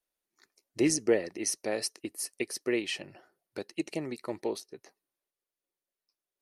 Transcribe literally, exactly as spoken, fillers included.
This bread is past its expiration, but it can be composted.